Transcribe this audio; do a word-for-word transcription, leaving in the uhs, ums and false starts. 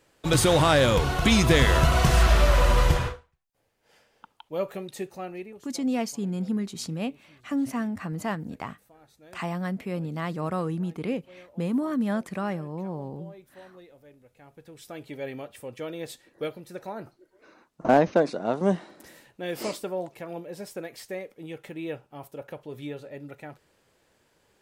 Columbus, Ohio. Be there. 꾸준히 할 수 있는 힘을 주심에 항상 감사합니다. 다양한 표현이나 여러 의미들을 메모하며 들어요. Thank you very much for joining us. Welcome to the clan. Aye, thanks for having me. Now, first of all, Callum, is this the next step in your career after a couple of years at Edinburgh Capital?